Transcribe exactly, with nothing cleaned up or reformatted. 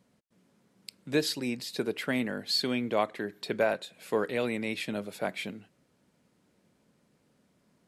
This leads to the trainer suing Doctor Tibet for alienation of affection.